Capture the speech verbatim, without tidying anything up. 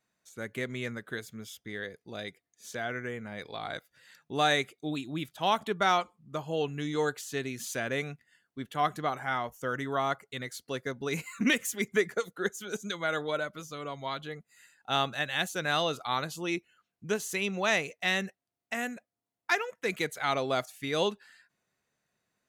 that get me in the Christmas spirit, like Saturday Night Live. Like we we've talked about the whole New York City setting. We've talked about how thirty Rock inexplicably makes me think of Christmas no matter what episode I'm watching. Um, and S N L is honestly the same way. And and I don't think it's out of left field.